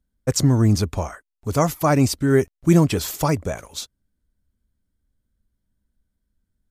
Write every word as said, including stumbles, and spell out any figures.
That's Marines apart. With our fighting spirit, we don't just fight battles.